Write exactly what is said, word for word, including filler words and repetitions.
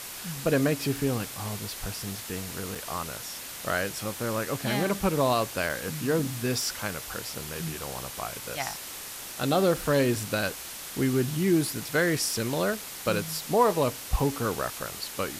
but it makes you feel like, oh, this person's being really honest, right? So if they're like, okay, yeah. I'm going to put it all out there. If you're this kind of person, maybe you don't want to buy this. Yeah. Another phrase that we would use that's very similar, but it's more of a poker reference, but